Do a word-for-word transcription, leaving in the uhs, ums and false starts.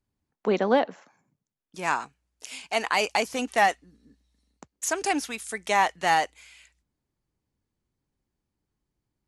way to live. Yeah. And I, I think that sometimes we forget that